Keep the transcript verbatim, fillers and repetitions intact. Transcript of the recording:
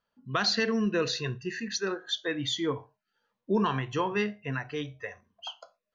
Va ser un dels científics de l'expedició, un home jove en aquell temps.